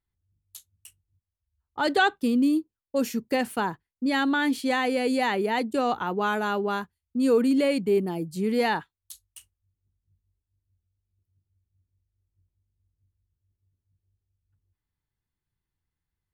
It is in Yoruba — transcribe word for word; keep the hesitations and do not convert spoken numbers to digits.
Ọjọ́ kìíní oṣù kẹfà ni a máa ń ṣe ayẹyẹ àyájọ́ àwa-arawa ní orílẹ̀-èdè Nàìjíríà.